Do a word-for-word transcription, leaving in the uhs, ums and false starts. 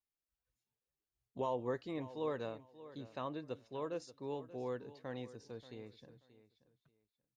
While working in Florida, he founded the Florida School Board Attorneys Association.